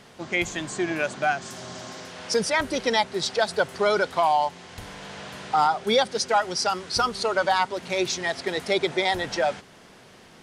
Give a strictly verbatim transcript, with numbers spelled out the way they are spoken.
application suited us best. Since M T Connect is just a protocol, uh, we have to start with some, some sort of application that's going to take advantage of